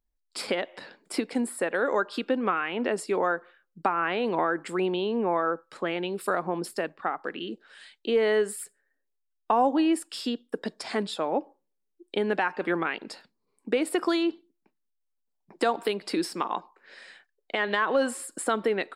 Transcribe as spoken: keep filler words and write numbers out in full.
tip to consider or keep in mind as you're buying or dreaming or planning for a homestead property is always keep the potential in the back of your mind. Basically, don't think too small. And that was something that